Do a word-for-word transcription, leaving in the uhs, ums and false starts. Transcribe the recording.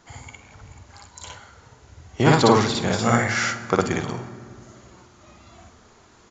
Я тоже тебя, знаешь, подведу.